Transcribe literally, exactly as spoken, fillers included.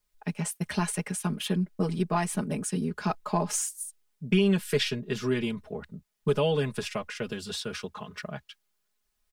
I guess, the classic assumption, will you buy something so you cut costs? Being efficient is really important. With all infrastructure, there's a social contract.